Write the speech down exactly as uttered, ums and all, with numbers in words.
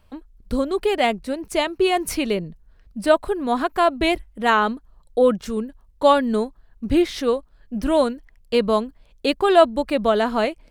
ধনুকের একজন চ্যাম্পিয়ন ছিলেন, যখন মহাকাব্যের রাম, অর্জুন, কর্ণ, ভীষ্ম, দ্রোণ এবং একলব্যকে বলা হয়।